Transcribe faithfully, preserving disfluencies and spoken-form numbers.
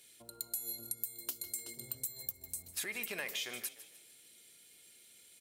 three D connection.